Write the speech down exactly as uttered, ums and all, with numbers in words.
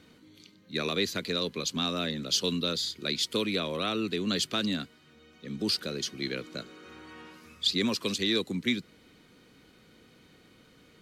Y a la vez ha quedado plasmada en las ondas la historia oral de una España en busca de su libertad. Si hemos conseguido cumplir